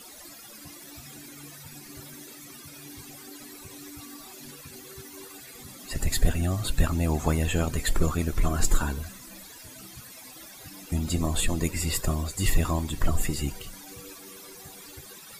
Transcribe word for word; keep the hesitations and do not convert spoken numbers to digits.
Cette expérience permet aux voyageurs d'explorer le plan astral, une dimension d'existence différente du plan physique.